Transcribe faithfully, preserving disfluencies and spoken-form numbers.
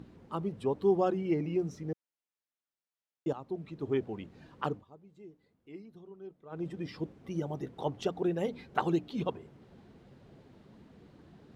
আমি যতবারই alien cinema আতঙ্কিত হয়ে পড়ি আর ভাবি যে এই ধরনের প্রাণী যদি সত্যি আমাদের কবজা করে নেয় তাহলে কি হবে।